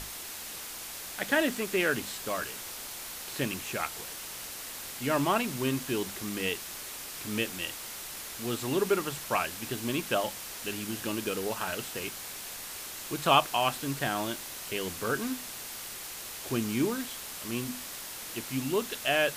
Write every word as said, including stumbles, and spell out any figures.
I kind of think they already started sending Shockwave. The Armani Winfield commit commitment was a little bit of a surprise because many felt that he was going to go to Ohio State with top Austin talent Caleb Burton, Quinn Ewers. I mean, if you look at